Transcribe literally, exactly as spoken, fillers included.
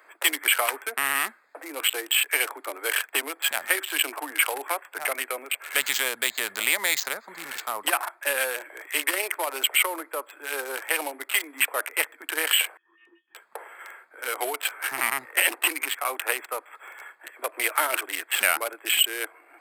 Tineke Schouten, mm-hmm. die nog steeds erg goed aan de weg timmert. Ja. Heeft dus een goede school gehad, dat ja. kan niet anders. Beetje, beetje de leermeester hè, van Tineke Schouten. Ja, uh, ik denk, maar dat is persoonlijk, dat uh, Herman Bekien, die sprak echt Utrechts, uh, hoort. Mm-hmm. En Tineke Schouten heeft dat wat meer aangeleerd. Ja. Maar dat is... Uh,